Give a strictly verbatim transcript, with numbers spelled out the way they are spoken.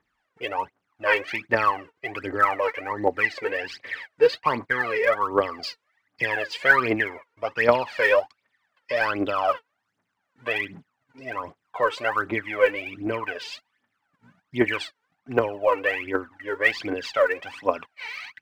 you know, nine feet down into the ground like a normal basement is. This pump barely ever runs, and it's fairly new, but they all fail, and uh, they, you know, of course, never give you any notice. You just know one day your your basement is starting to flood.